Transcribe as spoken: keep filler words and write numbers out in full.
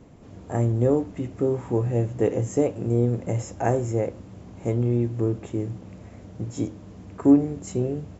I know people who have the exact name as Isaac Henry Burkill, Jit Koon Ch'ng